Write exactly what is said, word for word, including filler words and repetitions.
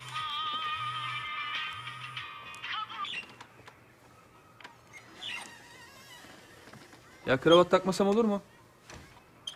Ya kravat takmasam olur mu?